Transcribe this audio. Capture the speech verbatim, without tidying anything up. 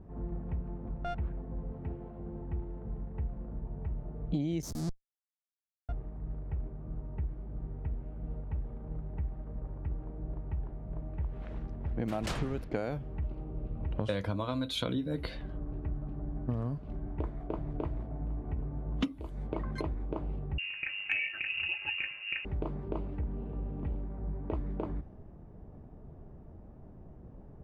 East, wir machen Turret, geil. Äh, Kamera mit Charlie weg. Ja.